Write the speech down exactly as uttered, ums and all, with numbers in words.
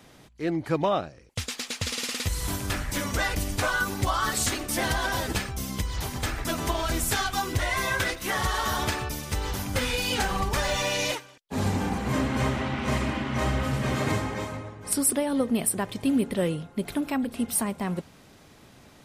in Kamai. Direct from Washington, the voice of America, V O A. សួស្តីអស់លោកអ្នកស្ដាប់ជាទីមេត្រីនៅក្នុងកម្មវិធីផ្សាយតាម